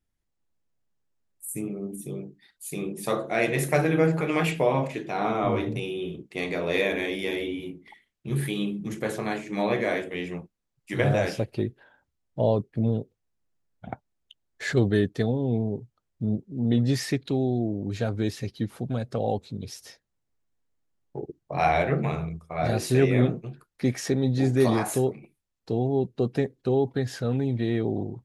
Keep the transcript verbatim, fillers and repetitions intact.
Sim, sim, sim. Só aí nesse caso ele vai ficando mais forte e tal, e Uhum. tem, tem a galera, e aí, enfim, uns personagens mó legais mesmo. De Ah, verdade. saquei. Ó, um, deixa eu ver, tem um. um- Me diz se tu já viu esse aqui, Fullmetal Alchemist. Claro, mano, claro, Já isso assistiu? aí é Me- O um, que que você me diz um dele? Eu clássico. tô, tô, tô, te- tô pensando em ver